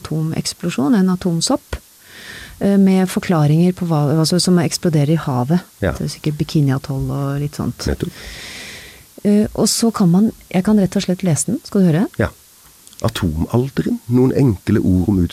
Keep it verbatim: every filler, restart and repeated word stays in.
atomeksplosjon, en atomsopp, med forklaringer på hva, altså, som eksploderer i havet. Ja. Det er sikkert Bikini-atoll og litt sånt. Nettopp. Uh, og så kan man, jeg kan rett og slett lese den, skal du høre? Ja. Atomalderen, noen enkle ord om